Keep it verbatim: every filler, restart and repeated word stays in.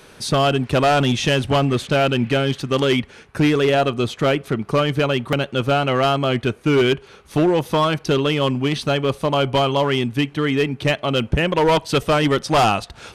Side and Kalani. Shaz won the start and goes to the lead. Clearly out of the straight from Clove Valley Granite, Nirvana Amo to third. Four or five to Leon Wish. They were followed by Laurie and Victory. Then Catlin and Pamela Rock's the favourites last.